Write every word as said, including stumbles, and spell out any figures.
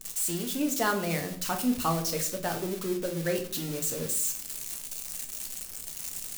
See, he's down there, talking politics with that little group of rape geniuses.